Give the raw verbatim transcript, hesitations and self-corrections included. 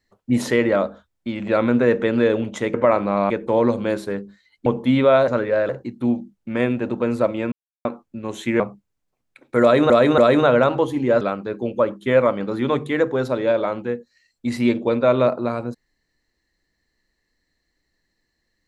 miseria y literalmente depende de un cheque para nada, que todos los meses motiva a salir adelante y tu mente, tu pensamiento no sirve. Pero hay una, hay una, hay una gran posibilidad de adelante con cualquier herramienta. Si uno quiere, puede salir adelante y si encuentra la- las